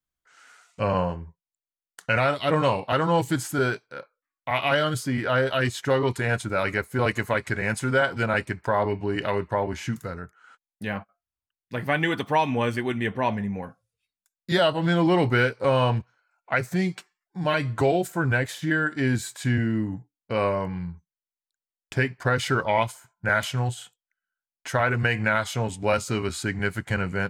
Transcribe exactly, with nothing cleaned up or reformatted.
Um, and I I don't know. I don't know if it's the I, I honestly I, I struggle to answer that. Like I feel like if I could answer that, then I could probably I would probably shoot better. Yeah. Like if I knew what the problem was, it wouldn't be a problem anymore. Yeah, I mean a little bit. Um, I think my goal for next year is to um take pressure off nationals, try to make nationals less of a significant event